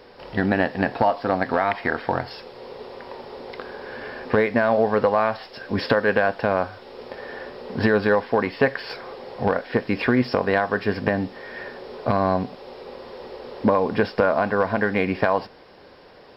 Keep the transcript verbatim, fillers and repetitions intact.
your minute, and it plots it on the graph here for us. Right now, over the last, we started at uh, zero zero forty-six, we're at fifty-three, so the average has been um, well, just uh, under one hundred eighty thousand.